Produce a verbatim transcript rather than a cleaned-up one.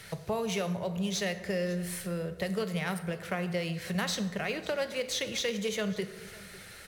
Poziom obniżek w tego dnia, w Black Friday w naszym kraju to ledwie trzy przecinek sześć